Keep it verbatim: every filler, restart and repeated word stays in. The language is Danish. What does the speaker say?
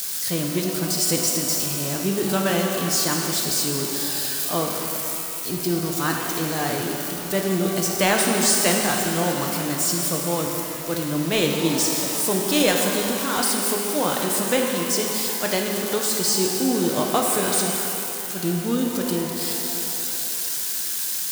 creme, hvilken konsistens den skal have. Og vi ved godt, hvordan en shampoo skal se ud. Og en deodorant, eller hvad det nu, altså der er jo sådan nogle standardnormer, kan man sige, for hvor, hvor det normalvis fungerer, fordi du har også som forbruger en forventning til, hvordan et produkt skal se ud og opføre sig på din hud, på din